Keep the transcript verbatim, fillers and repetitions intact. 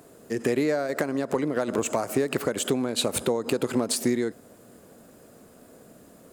Η εταιρεία έκανε μια πολύ μεγάλη προσπάθεια και ευχαριστούμε σε αυτό και το χρηματιστήριο